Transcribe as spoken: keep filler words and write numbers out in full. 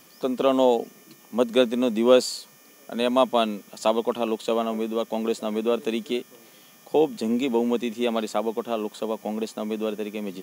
તંત્રનો મતગણતરીનો દિવસ અને એમાં પણ સાબરકાંઠા લોકસભાના ઉમેદવાર કોંગ્રેસના ઉમેદવાર તરીકે ખૂબ જંગી બહુમતીથી અમારી સાબરકાંઠા લોકસભા કોંગ્રેસના ઉમેદવાર તરીકે અમે